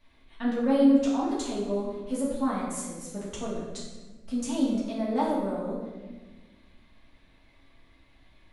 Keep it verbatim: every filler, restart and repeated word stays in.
and arranged on the table his appliances for the toilet, contained in a leather roll